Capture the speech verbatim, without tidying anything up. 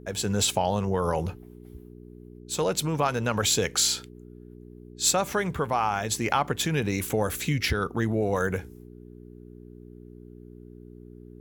lives in this fallen world. So let's move on to number six. Suffering provides the opportunity for future reward.